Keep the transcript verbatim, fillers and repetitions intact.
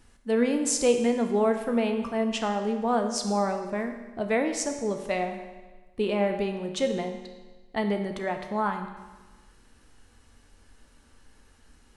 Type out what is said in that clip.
The reinstatement of Lord Fermain Clancharlie was, moreover, a very simple affair, the heir being legitimate, and in the direct line.